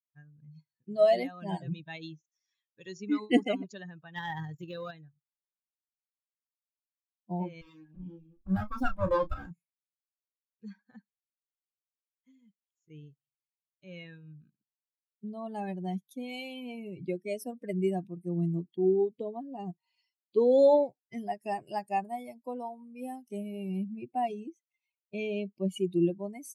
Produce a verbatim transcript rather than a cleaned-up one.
No eres honor tan... a mi país. Pero sí me gustan mucho las empanadas, así que bueno. Oh. Eh, una cosa por otra. Sí. Eh, no, la verdad es que yo quedé sorprendida porque, bueno, tú tomas la... Tú, en la, la carne allá en Colombia, que es mi país, eh, pues si tú le pones